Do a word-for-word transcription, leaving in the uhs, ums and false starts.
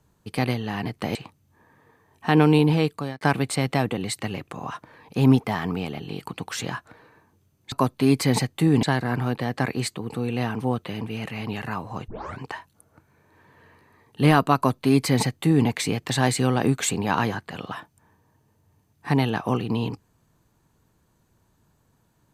kädellään, että esi. Hän on niin heikko ja tarvitsee täydellistä lepoa, ei mitään mielenliikutuksia. Sakotti itsensä tyyn. Sairaanhoitajatar istuutui Lean vuoteen viereen ja rauhoitti häntä. Lea pakotti itsensä tyyneksi, että saisi olla yksin ja ajatella. Hänellä oli niin